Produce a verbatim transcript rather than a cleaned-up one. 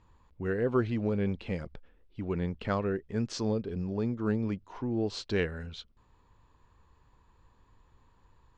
Wherever he went in camp, he would encounter insolent and lingeringly cruel stares.